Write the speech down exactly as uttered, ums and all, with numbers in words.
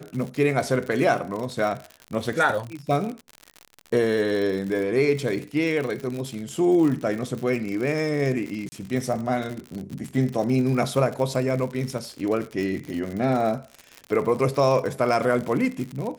nos quieren hacer pelear, ¿no? O sea, nos Claro. extremizan eh, de derecha, de izquierda, y todo el mundo se insulta y no se puede ni ver, y, y si piensas mal, distinto a mí en una sola cosa, ya no piensas igual que, que yo en nada. Pero por otro lado está la realpolitik, ¿no?